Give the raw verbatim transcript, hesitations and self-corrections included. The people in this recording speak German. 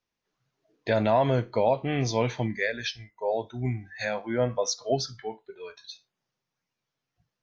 Der Name Gordon soll vom gälischen "Gor Dun" herrühren, was "große Burg" bedeutet.